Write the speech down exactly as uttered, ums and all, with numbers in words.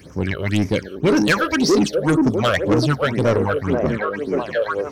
What do you, what do you get? What is, everybody seems to work with Mike. What does everybody get out of working with Mike?